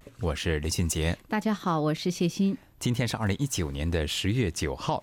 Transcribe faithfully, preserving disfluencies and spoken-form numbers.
我是林信杰。大家好，我是谢欣。今天是二零一九年的十月九号，